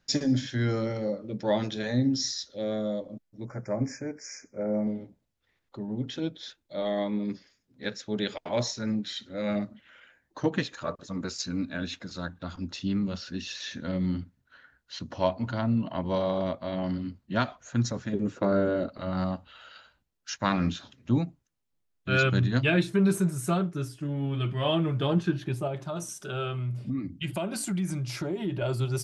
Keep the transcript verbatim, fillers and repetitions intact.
bisschen für LeBron James äh, und Luka Doncic ähm, geroutet. Ähm, jetzt, wo die raus sind, äh, gucke ich gerade so ein bisschen, ehrlich gesagt, nach einem Team, was ich ähm, supporten kann. Aber ähm, ja, finde es auf jeden Fall äh, spannend. Du? Wie ist bei Ähm, dir? ja, ich finde es interessant, dass du LeBron und Doncic gesagt hast. Ähm, Hm. Wie fandest du diesen Trade? Also das